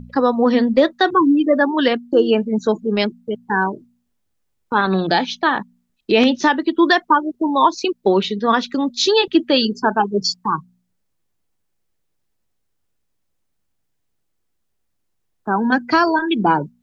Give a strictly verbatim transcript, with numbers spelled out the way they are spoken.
acaba morrendo dentro da barriga da mulher, porque aí entra em sofrimento fetal para não gastar. E a gente sabe que tudo é pago com o nosso imposto, então acho que não tinha que ter isso para gastar. Tá uma calamidade.